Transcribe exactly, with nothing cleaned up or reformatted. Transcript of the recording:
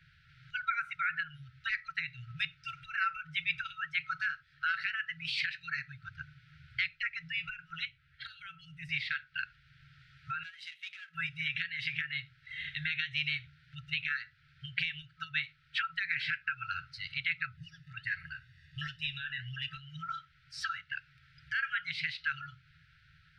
কল্পাকাশি বাঁধার মুহূর্ত এক কথাই দূর, মৃত্যুর পরে আবার জীবিত হওয়া যে কথা, আখিরাতে বিশ্বাস করে একই কথা। একটাকে দুইবার বলে আমরা বলতেছি সাতটা। বাংলাদেশের ফিকার বইতে এখানে সেখানে ম্যাগাজিনে পত্রিকায় মুখে মুক্তবে সব জায়গায় সাতটা বলা হচ্ছে। এটা একটা ভুল প্রচারণা। মূলত ইমানের মৌলিক অঙ্গ হলো ছয়টা, তার মাঝে শেষটা হলো